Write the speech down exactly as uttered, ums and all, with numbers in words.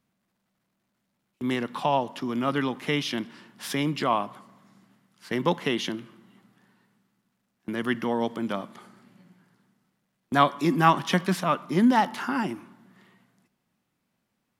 He made a call to another location, same job, same vocation, and every door opened up. Now, in, now check this out. In that time,